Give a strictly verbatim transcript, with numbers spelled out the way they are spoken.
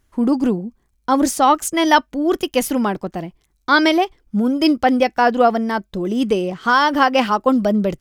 ಹುಡುಗ್ರು ಅವ್ರ್ ಸಾಕ್ಸ್‌ನೆಲ್ಲ ಪೂರ್ತಿ ಕೆಸ್ರು ಮಾಡ್ಕೊತಾರೆ, ಆಮೇಲೆ ಮುಂದಿನ್ ಪಂದ್ಯಕ್ಕಾದ್ರೂ ಅವನ್ನ ತೊಳೀದೇ ಹಾಗ್ಹಾಗೇ ಹಾಕೊಂಡ್ ಬಂದ್ಬಿಡ್ತಾರೆ.